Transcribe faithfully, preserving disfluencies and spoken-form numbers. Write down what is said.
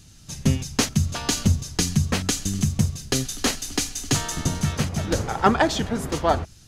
I'm actually pressing the button.